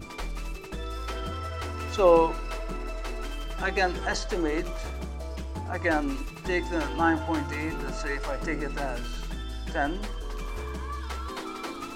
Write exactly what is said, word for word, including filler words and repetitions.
So I can estimate, I can take the nine point eight, let's say if I take it as ten,